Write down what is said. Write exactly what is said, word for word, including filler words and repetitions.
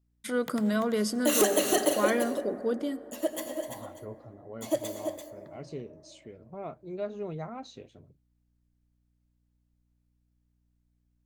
是可能要联系那种华人火锅店。啊，有可能，我也不知道。对，而且血的话，应该是用鸭血什么的。